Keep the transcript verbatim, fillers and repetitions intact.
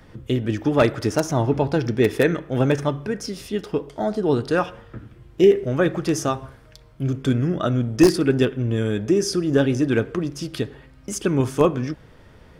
Et bah, du coup on va écouter ça, c'est un reportage de B F M. On va mettre un petit filtre anti-droit d'auteur et on va écouter ça. Nous tenons à nous désolidariser de la politique islamophobe.